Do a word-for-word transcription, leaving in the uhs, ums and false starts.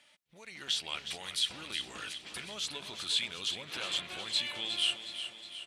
What are your slot points really worth? In most local casinos, one thousand points equals